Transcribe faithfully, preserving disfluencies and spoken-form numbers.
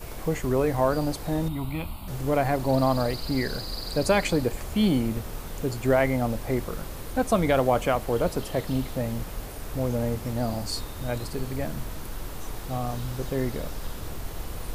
push really hard on this pin, you'll get what I have going on right here. That's actually the feed that's dragging on the paper. That's something you got to watch out for. That's a technique thing more than anything else. I just did it again. Um, but there you go.